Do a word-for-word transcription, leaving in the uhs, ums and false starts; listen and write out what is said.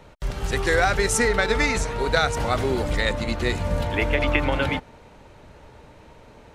C'est que A B C est ma devise. Audace, bravoure, créativité. Les qualités de mon homme...